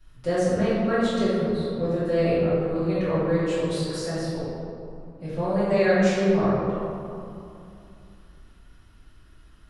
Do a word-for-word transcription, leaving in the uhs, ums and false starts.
Does it make much difference whether they are brilliant or rich or successful, if only they are true-hearted?